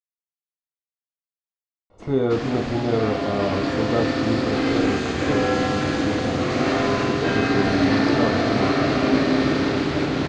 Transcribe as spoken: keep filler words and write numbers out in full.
Если ты, например, создашь